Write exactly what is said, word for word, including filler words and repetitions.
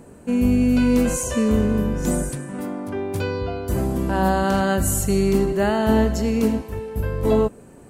A cidade